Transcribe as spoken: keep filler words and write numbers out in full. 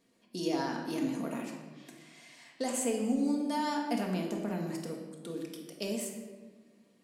y a, y a mejorar. La segunda herramienta para nuestro toolkit es